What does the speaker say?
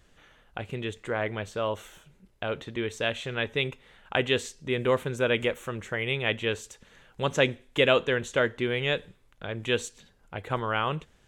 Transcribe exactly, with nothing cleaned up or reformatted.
I can just drag myself out to do a session. I think I just, the endorphins that I get from training, I just, once I get out there and start doing it, I'm just, I come around.